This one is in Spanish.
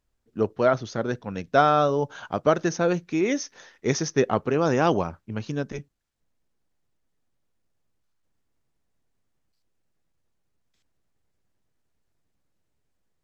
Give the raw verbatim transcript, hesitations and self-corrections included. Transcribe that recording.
lo puedas usar desconectado. Aparte, ¿sabes qué es? Es este a prueba de agua, imagínate.